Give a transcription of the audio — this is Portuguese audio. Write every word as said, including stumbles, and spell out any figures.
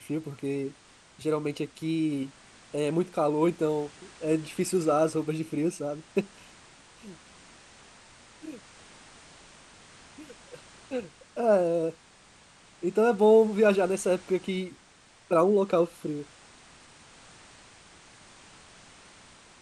frio, porque geralmente aqui é muito calor, então é difícil usar as roupas de frio, sabe? É, então é bom viajar nessa época aqui para um local frio.